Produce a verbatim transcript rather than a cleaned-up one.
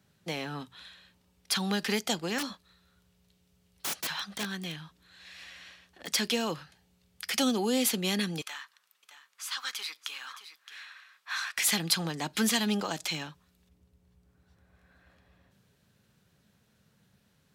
네요. 정말 그랬다고요? 진짜 황당하네요. 저기요. 그동안 오해해서 미안합니다. 사과드릴게요. 그 사람 정말 나쁜 사람인 것 같아요.